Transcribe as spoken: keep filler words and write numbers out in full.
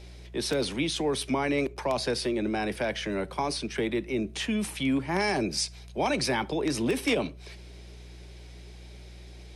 It says resource mining, processing, and manufacturing are concentrated in too few hands. One example is lithium.